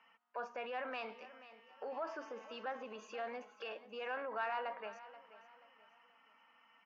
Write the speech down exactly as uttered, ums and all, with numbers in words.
Posteriormente, hubo sucesivas divisiones que dieron lugar a la creación de la República.